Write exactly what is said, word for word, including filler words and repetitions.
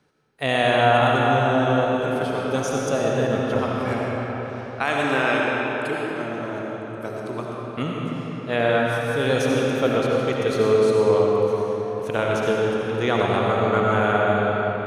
Eh, den försvann. Den studsade i dig. Nej, men kul. Väldigt toba. Mm. Eh, för er som inte följer oss på Twitter så, så för det här har vi skrivit lite grann om här, men